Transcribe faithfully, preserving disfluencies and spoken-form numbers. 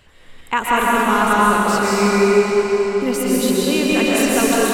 Outside of the class, I got to, you know, see what she lived. I just felt